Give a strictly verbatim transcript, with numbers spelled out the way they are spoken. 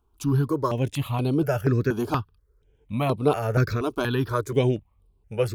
چوہے کو باورچی خانے میں داخل ہوتے دیکھا۔ میں اپنا آدھا کھانا پہلے ہی کھا چکا ہوں۔ بس